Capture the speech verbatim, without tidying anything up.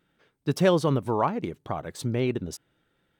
Details on the variety of products made in the